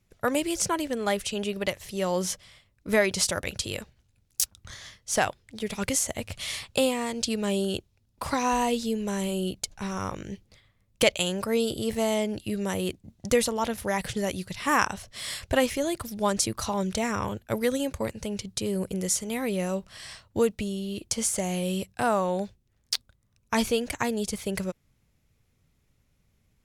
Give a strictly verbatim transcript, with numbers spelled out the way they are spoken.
or maybe it's not even life-changing, but it feels very disturbing to you. So your dog is sick, and you might cry, you might um, get angry even, you might, there's a lot of reactions that you could have. But I feel like once you calm down, a really important thing to do in this scenario would be to say, oh, I think I need to think of a